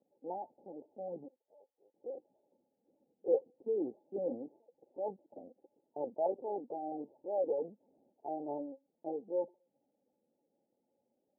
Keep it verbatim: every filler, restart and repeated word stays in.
not contingent. It too seems substance, a vital bond threaded and an, as if